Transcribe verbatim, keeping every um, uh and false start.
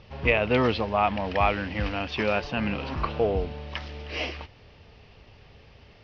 Yeah, there was a lot more water in here when I was here last time, and it was cold.